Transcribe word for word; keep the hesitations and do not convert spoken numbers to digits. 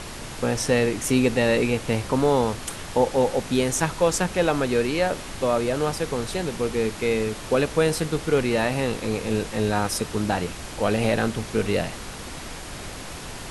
Puede ser, sí, que, te, que estés como, o, o, o piensas cosas que la mayoría todavía no hace consciente, porque que, ¿cuáles pueden ser tus prioridades en, en, en en la secundaria? ¿Cuáles eran tus prioridades?